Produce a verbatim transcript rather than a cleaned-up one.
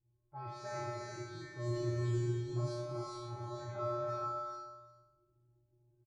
I say, Scotia, must not